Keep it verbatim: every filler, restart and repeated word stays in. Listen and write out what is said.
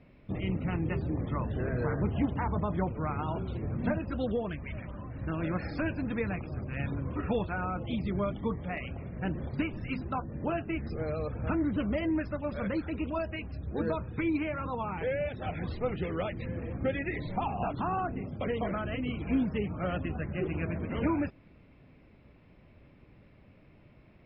Incandescent drop. Yeah. Which you have above your brow. Veritable warning beacon. No, you are certain to be elected then. Court hours, easy work, good pay. And this is not worth it. Well, hundreds of men, Mister Wilson, they think it worth it. Would uh, not be here otherwise. Yes, I suppose you're right. But it is hard. The hardest but thing about any easy berth is the getting of it with you, Mister